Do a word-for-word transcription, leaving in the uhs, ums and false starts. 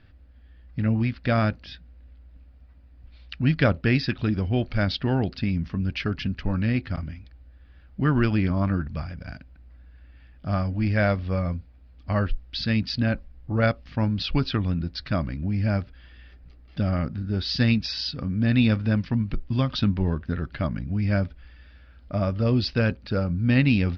You know, we've got we've got basically the whole pastoral team from the church in Tournai coming. We're really honored by that. Uh, we have uh, our SaintsNet rep from Switzerland that's coming. We have uh, the Saints, uh, many of them from Luxembourg that are coming. We have uh, those that, uh, many of